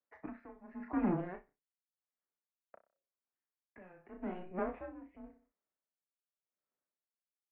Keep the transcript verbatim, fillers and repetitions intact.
profissão que você escolheu, né? Tá, tá bem. Vamos fazer assim.